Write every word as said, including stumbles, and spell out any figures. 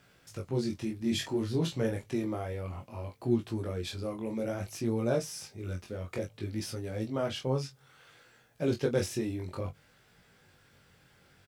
ezt a pozitív diskurzust, melynek témája a kultúra és az agglomeráció lesz, illetve a kettő viszonya egymáshoz. Előtte beszéljünk a